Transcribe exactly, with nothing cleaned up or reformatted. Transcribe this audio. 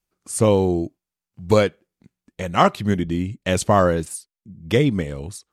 So, but in our community, as far as gay males,